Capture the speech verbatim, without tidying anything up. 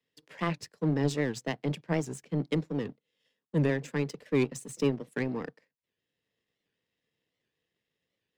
practical measures that enterprises can implement when they're trying to create a sustainable framework.